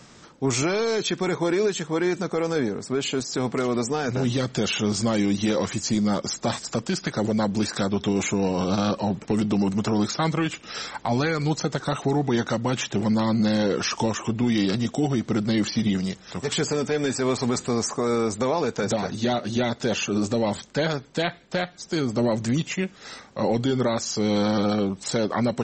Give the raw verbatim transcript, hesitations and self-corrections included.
Уже чи перехворіли, чи хворіють на коронавірус? Ви щось з цього приводу знаєте? Ну, я теж знаю, є офіційна статистика, вона близька до того, що е, повідомив Дмитро Олександрович, але ну, це така хвороба, яка, бачите, вона не шкодує нікого і перед нею всі рівні. Якщо це не таємниця, ви особисто здавали тести? Так, я, я теж здавав те, те, тести, здавав двічі. Один раз це, а на